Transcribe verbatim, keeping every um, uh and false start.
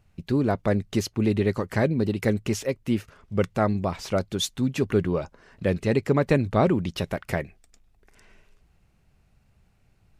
Itu lapan kes pulih direkodkan menjadikan kes aktif bertambah seratus tujuh puluh dua dan tiada kematian baru dicatatkan.